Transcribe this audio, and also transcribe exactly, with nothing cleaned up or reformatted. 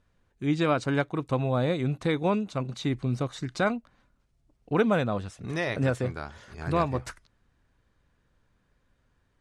의제와 전략그룹 더모아의 윤태곤 정치분석실장 오랜만에 나오셨습니다. 네, 안녕하세요. 그렇습니다. 예, 그동안 뭐 특